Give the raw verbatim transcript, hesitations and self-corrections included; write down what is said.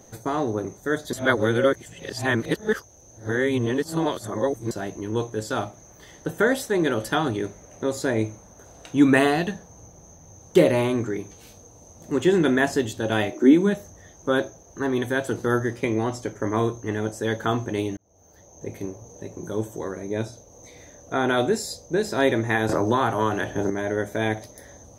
following. First, it's about where the Deutsche is very in its site, and you look this up. The first thing it'll tell you, it'll say, "You mad? Get angry," which isn't a message that I agree with, but I mean, if that's what Burger King wants to promote, you know, it's their company, and they can they can go for it, I guess. Uh, now, this this item has a lot on it, as a matter of fact.